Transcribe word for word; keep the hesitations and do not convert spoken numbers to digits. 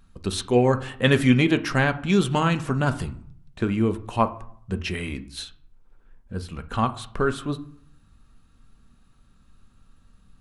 the score, and if you need a trap, use mine for nothing, till you have caught the jades. As Lecoq's purse was